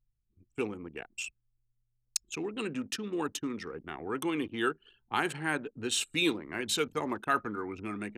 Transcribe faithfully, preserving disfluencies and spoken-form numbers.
fill in the gaps. So we're going to do two more tunes right now. We're going to hear, I've had this feeling. I had said Thelma Carpenter was going to make